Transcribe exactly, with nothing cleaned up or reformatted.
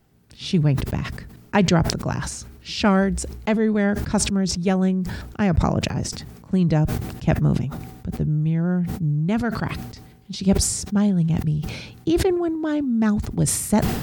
She winked back. I dropped the glass. Shards everywhere, customers yelling. I apologized, cleaned up, kept moving. But the mirror never cracked. And she kept smiling at me, even when my mouth was set